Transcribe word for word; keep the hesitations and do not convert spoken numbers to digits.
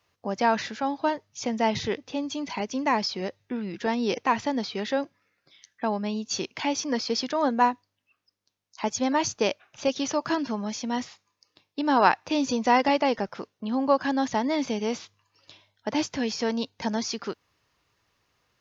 我叫石双欢，现在是天津财经大学日语专业大三的学生。让我们一起开心的学習中文吧。はじめまして、関曽寛と申します。今は天津在外大学日本語科のさんねん生です。私と一緒に楽しく